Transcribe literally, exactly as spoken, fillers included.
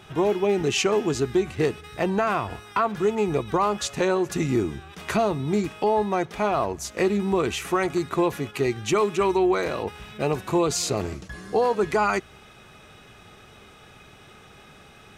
Broadway and the show was a big hit, and now I'm bringing A Bronx Tale to you. Come meet all my pals, Eddie Mush, Frankie Coffee Cake, JoJo the Whale, and of course Sonny. All the guys